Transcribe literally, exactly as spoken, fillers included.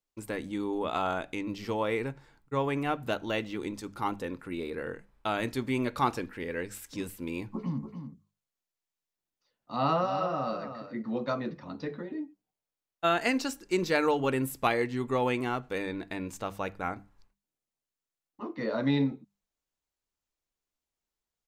that you uh, enjoyed growing up that led you into content creator, uh, into being a content creator, excuse me. Ah, c- what got me into content creating? Uh, and just in general, what inspired you growing up and, and stuff like that. Okay, I mean,